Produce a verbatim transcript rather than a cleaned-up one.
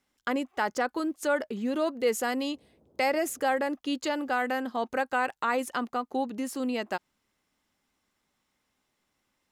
आनी ताच्याकून चड Europe देसांनी terrace garden kitchen garden हो प्रकार आयज आमकां खूब दिसून येता.